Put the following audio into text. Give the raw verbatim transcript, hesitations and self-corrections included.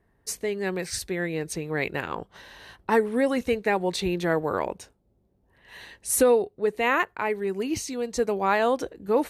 thing I'm experiencing right now. I really think that will change our world. So with that, I release you into the wild. Go